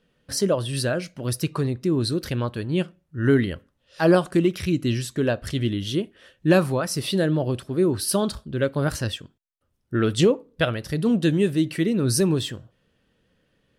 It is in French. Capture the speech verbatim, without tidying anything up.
leurs usages pour rester connectés aux autres et maintenir le lien. Alors que l'écrit était jusque-là privilégié, la voix s'est finalement retrouvée au centre de la conversation. L'audio permettrait donc de mieux véhiculer nos émotions.